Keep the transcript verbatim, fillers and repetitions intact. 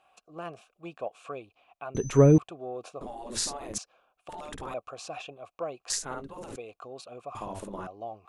Length we got free and drove towards the Hall of Science, followed by a procession of brakes and other vehicles over half a mile long.